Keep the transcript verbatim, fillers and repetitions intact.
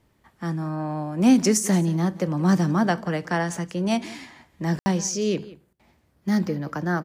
あのー、ね、じゅっさいになってもまだまだこれから先ね、長いし、なんていうのかな、